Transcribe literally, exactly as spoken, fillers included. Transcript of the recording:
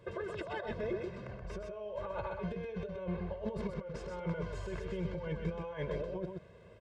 The first time, I think. So uh, I did um, almost my best time at sixteen point nine.